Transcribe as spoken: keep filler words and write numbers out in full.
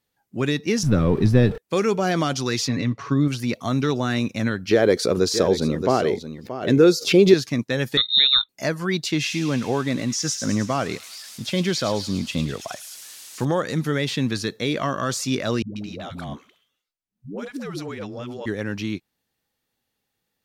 What it is, though, is that photobiomodulation improves the underlying energetics of the cells in your body. In your body. And those changes can benefit every tissue and organ and system in your body. You change your cells and you change your life. For more information, visit A R R C L E D dot com. What if there was a way to level up your energy